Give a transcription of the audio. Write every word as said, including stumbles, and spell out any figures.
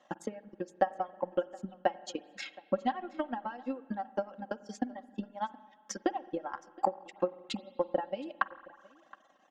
pacient dostával komplexní péči. Možná rovnou navážu na to, na to, co jsem nastínila, co teda dělá kouč po příjmu potravy a